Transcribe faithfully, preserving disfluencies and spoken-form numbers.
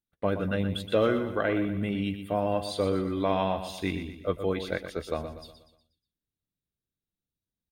by the names Do, Re, Mi, Fa, Sol, La, Si of voice exercise.